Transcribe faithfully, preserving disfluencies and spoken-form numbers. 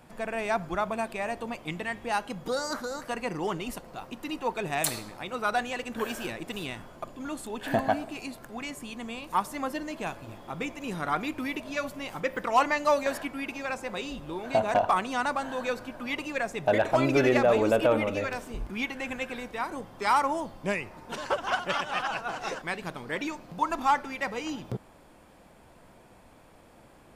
कर रहे या बुरा भला कह रहे तो मैं इंटरनेट पे आके ब करके रो नहीं सकता। इतनी तो अकल है मेरे में। आई नो ज्यादा नहीं है लेकिन थोड़ी सी है, इतनी है। अब तुम लोग सोच रहे होंगे कि इस पूरे सीन में आसिम अजहर ने क्या किया। अबे इतनी हरामी ट्वीट किया उसने। अबे पेट्रोल महंगा हो गया उसकी ट्वीट की वजह से भाई, लोगों के घर पानी आना बंद हो गया उसकी ट्वीट की वजह से, बिटकॉइन गिर गया भाई उसकी ट्वीट की वजह से। ट्वीट देखने के लिए तैयार हो? तैयार हो? नहीं मैं दिखाता हूँ, रेडी हो? बुंड भार ट्वीट है भाई।